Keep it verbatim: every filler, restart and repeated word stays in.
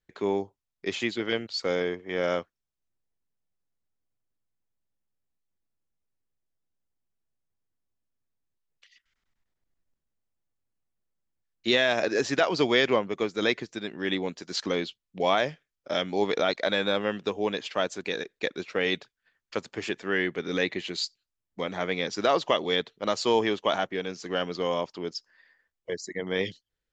Cool issues with him. So yeah, yeah. uh, See, that was a weird one because the Lakers didn't really want to disclose why. Um, or like, and then I remember the Hornets tried to get get the trade, tried to push it through, but the Lakers just weren't having it. So that was quite weird. And I saw he was quite happy on Instagram as well afterwards, posting at me.